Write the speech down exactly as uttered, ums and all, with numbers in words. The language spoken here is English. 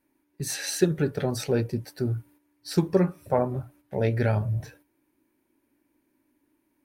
is simply translated to "Super Fun Playground".